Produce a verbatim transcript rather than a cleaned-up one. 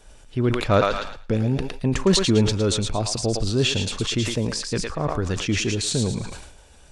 He would cut, bend, and twist you into those impossible positions which he thinks it proper that you should assume.